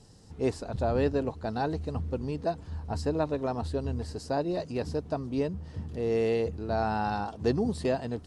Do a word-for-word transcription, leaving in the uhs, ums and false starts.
Es a través de los canales que nos permita hacer las reclamaciones necesarias y hacer también eh, la denuncia en el